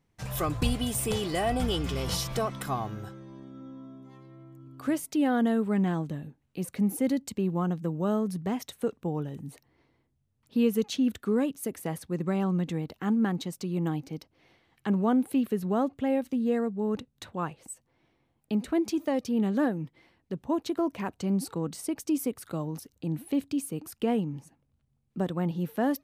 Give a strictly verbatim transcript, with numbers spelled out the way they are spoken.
From b b c learning english dot com. Cristiano Ronaldo is considered to be one of the world's best footballers. He has achieved great success with Real Madrid and Manchester United and won FIFA's World Player of the Year award twice. In twenty thirteen alone, the Portugal captain scored sixty-six goals in fifty-six games. But when he first